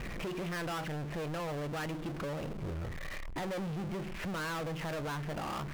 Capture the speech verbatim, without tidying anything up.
take your hand off and say, no, like, why do you keep going? Yeah. And then he just smiled and tried to laugh it off.